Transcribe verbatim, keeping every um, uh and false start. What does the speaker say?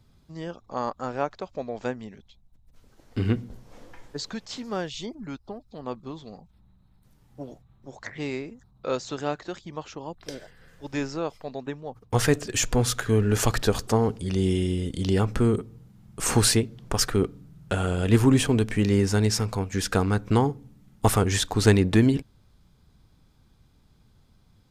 tenir un, un réacteur pendant vingt minutes. Mhm. Est-ce que t'imagines le temps qu'on a besoin pour, pour créer euh, ce réacteur qui marchera pour, pour des heures, pendant des mois? En fait, je pense que le facteur temps, il est, il est un peu faussé parce que euh, l'évolution depuis les années cinquante jusqu'à maintenant, enfin jusqu'aux années deux mille,